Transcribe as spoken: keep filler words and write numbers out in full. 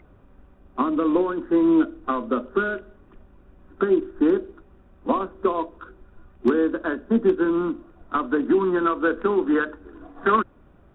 on the launching of the first spaceship, Vostok, with a citizen of the Union of the Soviet